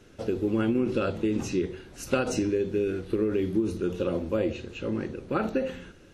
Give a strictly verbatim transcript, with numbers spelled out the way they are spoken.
Cu mai multă atenție stațiile de troleibuz, de tramvai și așa mai departe,